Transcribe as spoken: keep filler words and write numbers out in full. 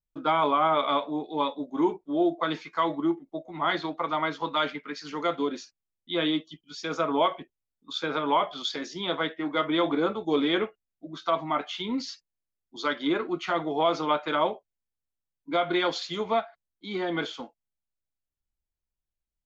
ajudar lá a, o, a, o grupo, ou qualificar o grupo um pouco mais, ou para dar mais rodagem para esses jogadores. E aí a equipe do César Lopes, o César Lopes, o Cezinha, vai ter o Gabriel Grando, o goleiro, o Gustavo Martins, o zagueiro, o Thiago Rosa, o lateral, Gabriel Silva e Emerson.